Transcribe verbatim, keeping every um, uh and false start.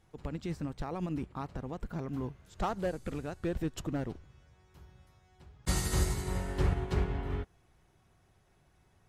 పనిచేసిన చాలామంది ఆ తర్వాత కాలంలో స్టార్ డైరెక్టర్లుగా పేరు తెచ్చుకున్నారు.